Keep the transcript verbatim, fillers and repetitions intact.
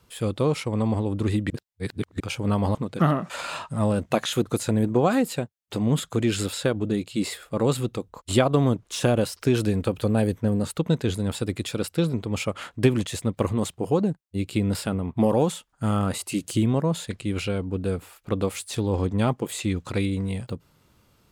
всього того, що воно могло в другий бік, що вона могла гнути. Ага. Але так швидко це не відбувається, тому, скоріш за все, буде якийсь розвиток. Я думаю, через тиждень, тобто навіть не в наступний тиждень, а все-таки через тиждень, тому що, дивлячись на прогноз погоди, який несе нам мороз, стійкий мороз, який вже буде впродовж цілого дня по всій Україні, тобто